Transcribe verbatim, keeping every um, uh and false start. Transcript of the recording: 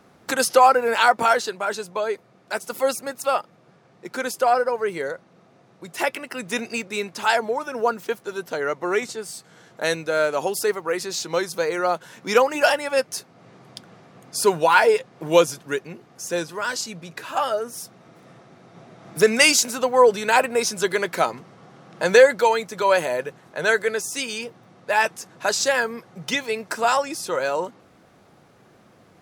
Could have started in our parsha, in Parshas Bo. That's the first mitzvah. It could have started over here. We technically didn't need the entire, more than one-fifth of the Torah, Bereshis, and uh, the whole Sefer Bereshis, Shemos Va'era. We don't need any of it. So why was it written? Says Rashi, because the nations of the world, the United Nations, are going to come, and they're going to go ahead, and they're going to see that Hashem giving Klal Yisrael